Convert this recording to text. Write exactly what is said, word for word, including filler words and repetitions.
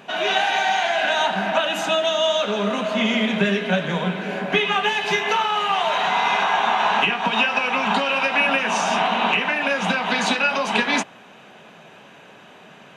Al sonoro rugir del cañón. ¡Viva México! Y apoyado en un coro de miles y miles de aficionados que visten